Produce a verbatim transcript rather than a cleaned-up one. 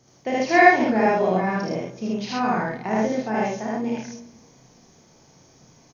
The turf and gravel around it seemed charred as if by a sudden explosion.